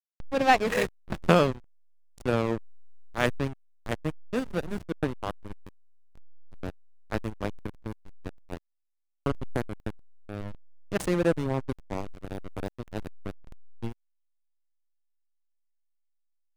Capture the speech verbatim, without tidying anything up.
What about your favorite? Um, so, I think, I think, this is, this is a pretty popular thing. I think, like, this is just, like, perfect type of thing. So, yeah, say whatever you want to